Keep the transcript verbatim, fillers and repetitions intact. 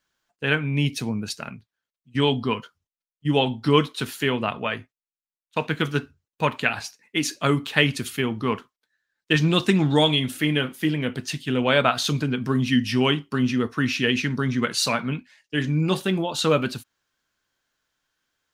They don't need to understand. You're good. You are good to feel that way. Topic of the podcast, it's okay to feel good. There's nothing wrong in feeling, feeling a particular way about something that brings you joy, brings you appreciation, brings you excitement. There's nothing whatsoever to